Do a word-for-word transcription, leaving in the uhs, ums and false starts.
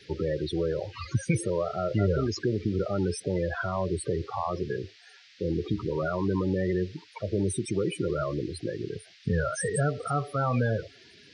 bad as well. So I, I, yeah. I think it's good for people to understand how to stay positive when the people around them are negative, or when the situation around them is negative. Yeah, I've, I've found that